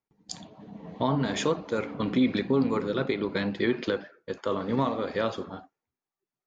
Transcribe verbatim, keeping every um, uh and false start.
Anne Schotter on piibli kolm korda läbi lugenud ja ütleb, et tal on Jumalaga hea suhe.